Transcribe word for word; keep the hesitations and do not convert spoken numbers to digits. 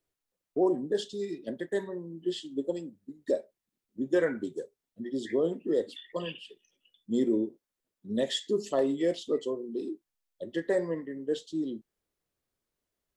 whole industry, entertainment industry is becoming bigger, bigger and bigger, and it is going to exponential. Meeru next to five years lo chudandi, entertainment industry will